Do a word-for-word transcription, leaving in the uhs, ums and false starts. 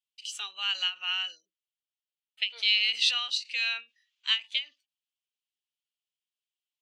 puis qui s'en va à Laval. Fait que, mm. genre, je suis comme, à quel